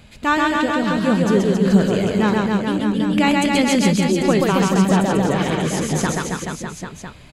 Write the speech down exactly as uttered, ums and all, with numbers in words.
大家觉得用这个很可怜，那应该这件事情不会发生在我的孩子身上。